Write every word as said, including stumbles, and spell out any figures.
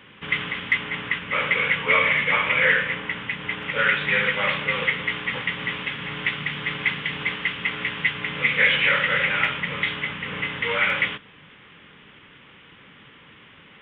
But uh, who else you got there? There's the other possibility. We catch Chuck right now. Let's go at it.